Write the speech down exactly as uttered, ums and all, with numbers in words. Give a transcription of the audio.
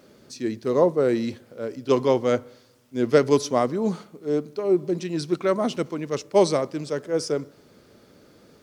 I torowe, i, i drogowe we Wrocławiu. To będzie niezwykle ważne, ponieważ poza tym zakresem